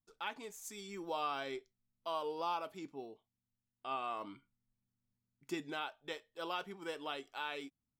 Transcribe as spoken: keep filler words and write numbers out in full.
I can see why a lot of people um did not that a lot of people that like I